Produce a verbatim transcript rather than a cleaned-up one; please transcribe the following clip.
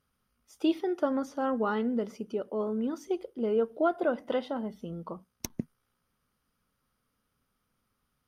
Stephen Thomas Erlewine del sitio Allmusic le dio cuatro estrellas de cinco.